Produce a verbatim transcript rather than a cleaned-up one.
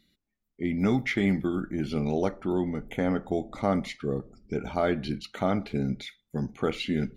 A no-chamber is an electromechanical construct that hides its contents from prescient